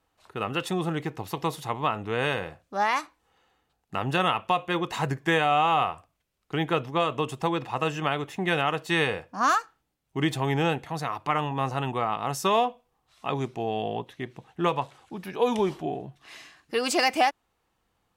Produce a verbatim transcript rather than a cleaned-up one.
그 남자친구 손 이렇게 덥석덥석 잡으면 안 돼. 왜? 남자는 아빠 빼고 다 늑대야. 그러니까 누가 너 좋다고 해도 받아주지 말고 튕겨내. 알았지? 어? 우리 정희는 평생 아빠랑만 사는 거야. 알았어? 아이고 이뻐. 어떻게 이뻐. 일로 와봐. 어이구 이뻐. 그리고 제가 대학